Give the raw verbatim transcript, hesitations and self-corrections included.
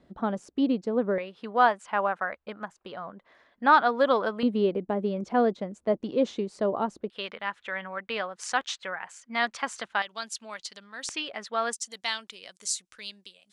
Upon a speedy delivery he was, however, it must be owned, not a little alleviated by the intelligence that the issue so auspicated after an ordeal of such duress now testified once more to the mercy as well as to the bounty of the Supreme Being.